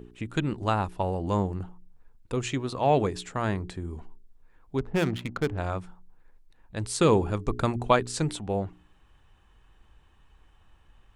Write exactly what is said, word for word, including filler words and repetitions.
She couldn't laugh all alone, though she was always trying to. With him she could have, and so have become quite sensible.